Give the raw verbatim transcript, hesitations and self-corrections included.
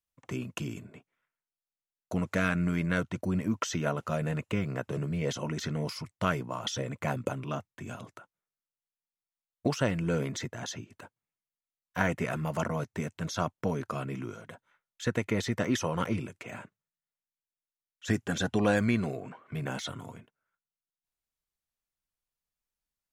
Tiin kiinni. Kun käännyin, näytti kuin yksijalkainen kengätön mies olisi noussut taivaaseen kämpän lattialta. Usein löin sitä siitä. Äiti-ämmä varoitti, etten saa poikaani lyödä. Se tekee sitä isona ilkeään. Sitten se tulee minuun, minä sanoin.